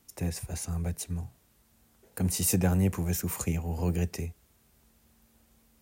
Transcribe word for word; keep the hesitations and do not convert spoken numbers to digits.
tristesse face à un bâtiment, comme si ce dernier pouvait souffrir ou regretter.